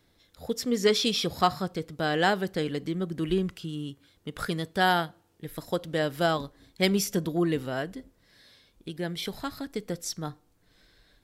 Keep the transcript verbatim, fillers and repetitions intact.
חוץ מזה שהיא שוכחת את בעלה ואת הילדים הגדולים, כי מבחינתה, לפחות בעבר, הם הסתדרו לבד, היא גם שוכחת את עצמה.